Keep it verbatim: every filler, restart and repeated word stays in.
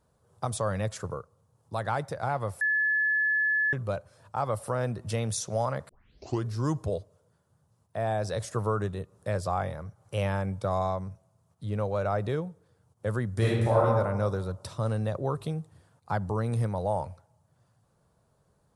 I'm sorry, an extrovert. Like I, t- I have a, f- but I have a friend, James Swanwick, quadruple as extroverted as I am. And um, you know what I do? Every big party that I know there's a ton of networking, I bring him along.